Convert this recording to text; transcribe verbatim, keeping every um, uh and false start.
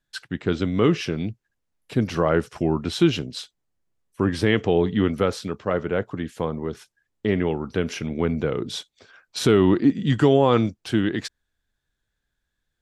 because emotion can drive poor decisions. For example, you invest in a private equity fund with annual redemption windows. So you go on to